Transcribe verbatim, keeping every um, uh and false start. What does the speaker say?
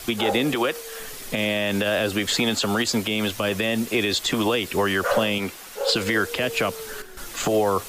We get into it, and uh, as we've seen in some recent games, by then it is too late, or you're playing severe catch-up for